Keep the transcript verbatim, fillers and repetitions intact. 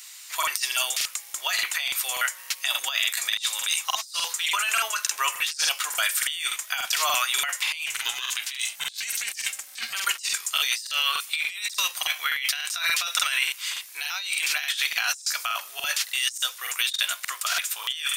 important to know what you're paying for and what your commission will be. Also, you want to know what the brokerage is going to provide for you. After all, you are paying for the fee. Number two. Okay, so you get to a point where you're done talking about the money. Now you can actually ask about what is the brokerage going to provide for you.